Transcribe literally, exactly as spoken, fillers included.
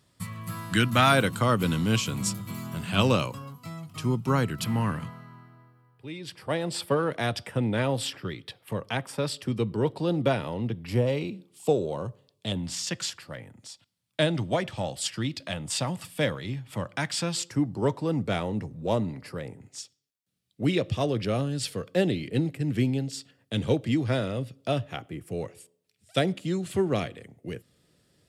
Goodbye to carbon emissions, and hello to a brighter tomorrow. Please transfer at Canal Street for access to the Brooklyn-bound J, four, and six trains, and Whitehall Street and South Ferry for access to Brooklyn-bound one trains. We apologize for any inconvenience and hope you have a happy Fourth. Thank you for riding with